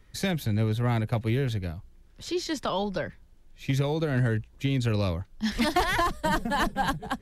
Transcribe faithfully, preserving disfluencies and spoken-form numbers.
Simpson that was around a couple years ago. She's just older. She's older and her jeans are lower.